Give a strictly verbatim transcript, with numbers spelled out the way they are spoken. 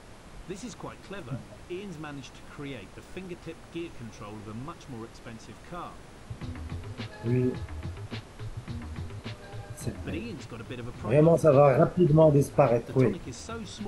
This is quite clever. Ian's managed to create the fingertip gear control of a much more expensive car. Oui. But Ian's got a bit of a problem. Vraiment, ça va rapidement disparaître. Oui.